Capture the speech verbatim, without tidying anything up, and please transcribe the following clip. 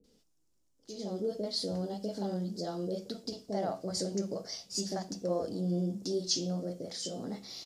Ci sono due persone che fanno le zampe, tutti, però questo gioco si fa tipo in dieci nove persone